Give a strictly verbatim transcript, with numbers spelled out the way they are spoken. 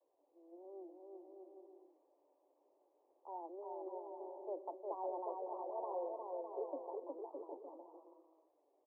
เอ่อมีเหตุปัจจัยอะไรที่ทำให้เรารู้สึกแบบนั้น